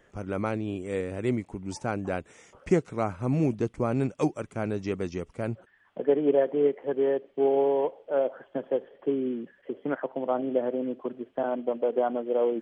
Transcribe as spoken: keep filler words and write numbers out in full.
پەرلەمانی هەرێمی کوردستاندان پێکڕا هەموو دەتوانن ئەو ئەرکانە جێبەجێ بکەن؟ ئەگەر ئیرادەیەک هەبێت بۆ خستنە سەرسکەی سیستمی حکومڕانی لە هەرێمی کوردستان بە بەدامەزراوەی